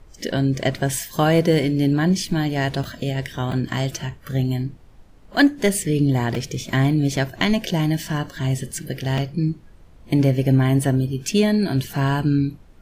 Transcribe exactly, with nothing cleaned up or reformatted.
und etwas Freude in den manchmal ja doch eher grauen Alltag bringen. Und deswegen lade ich dich ein, mich auf eine kleine Farbreise zu begleiten, in der wir gemeinsam meditieren und Farben